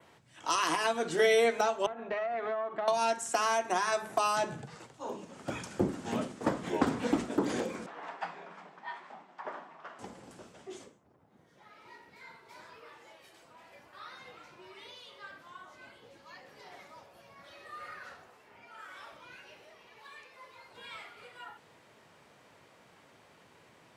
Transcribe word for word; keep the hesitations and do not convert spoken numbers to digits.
I have a dream that one day we'll go outside and have fun. What?